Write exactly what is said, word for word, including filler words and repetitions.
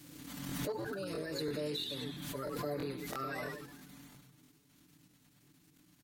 Book me a reservation for a party of five.